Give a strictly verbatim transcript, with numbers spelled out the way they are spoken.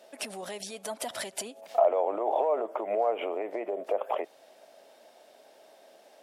Que vous rêviez d'interpréter? Alors le rôle que moi je rêvais d'interpréter,